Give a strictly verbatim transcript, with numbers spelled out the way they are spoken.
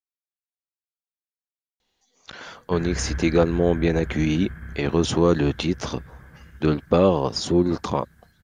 Onyx est également bien accueilli et reçoit le titre de l' par Soul Train.